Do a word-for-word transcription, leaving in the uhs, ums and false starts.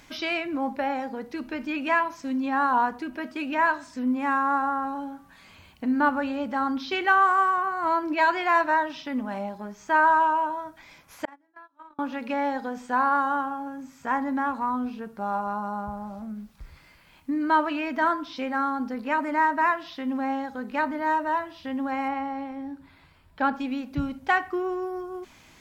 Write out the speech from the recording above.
Chez mon père, tout petit garçounia, tout petit garçounia, m'envoyer dans chez l'âne, garder la vache noire, ça, ça ne m'arrange guère, ça, ça ne m'arrange pas. M'envoyer dans chez l'âne, garder la vache noire, garder la vache noire, quand il vit tout à coup